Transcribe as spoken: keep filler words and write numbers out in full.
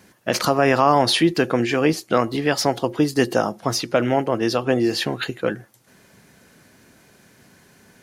Elle travaillera ensuite comme juriste dans diverses entreprises d'État, principalement dans des organisations agricoles.